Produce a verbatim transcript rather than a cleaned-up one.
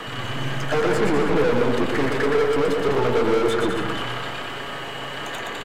Ha recibido generalmente crítica de actores por la mayoría de los críticos.